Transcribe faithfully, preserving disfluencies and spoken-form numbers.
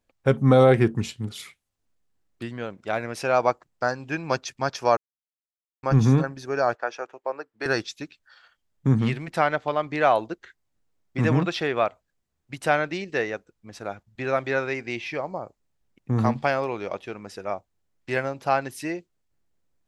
Hep merak etmişimdir. Bilmiyorum. Yani mesela bak ben dün maç maç var. Hı Maç hı. yüzünden biz böyle arkadaşlar toplandık. Bira içtik. Hı hı. yirmi tane falan bira aldık. Hı Bir de hı. burada şey var. Bir tane değil de ya mesela biradan bira değişiyor ama Hı hı. kampanyalar oluyor. Atıyorum mesela biranın tanesi